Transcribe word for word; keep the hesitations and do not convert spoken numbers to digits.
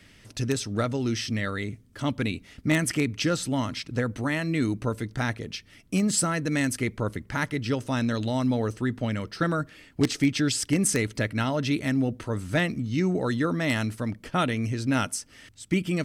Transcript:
to this revolutionary company. Manscaped just launched their brand new Perfect Package. Inside the Manscaped Perfect Package, you'll find their Lawnmower three point oh trimmer, which features skin-safe technology and will prevent you or your man from cutting his nuts. Speaking of